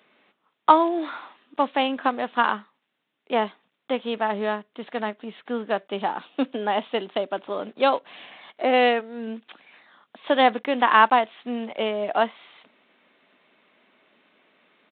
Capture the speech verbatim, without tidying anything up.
Og hvor fanden kom jeg fra? Ja, det kan I bare høre. Det skal nok blive skide godt, det her, når jeg selv taber tråden. Jo, øhm, så da jeg begyndte at arbejde sådan, øh, også